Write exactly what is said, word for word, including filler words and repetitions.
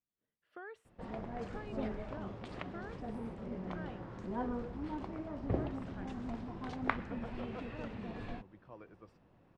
First time yourself. First time. First time. What we call it is a